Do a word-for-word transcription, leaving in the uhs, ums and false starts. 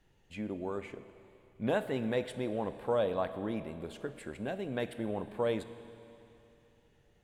you to worship. Nothing makes me want to pray like reading the Scriptures. Nothing makes me want to praise